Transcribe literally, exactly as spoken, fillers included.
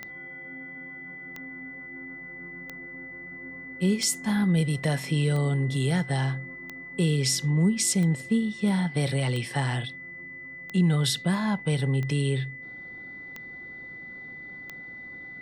Esta meditación guiada es muy sencilla de realizar y nos va a permitir